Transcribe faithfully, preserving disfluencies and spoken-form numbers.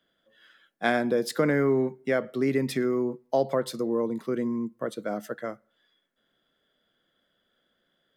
And it's going to, yeah, bleed into all parts of the world, including parts of Africa.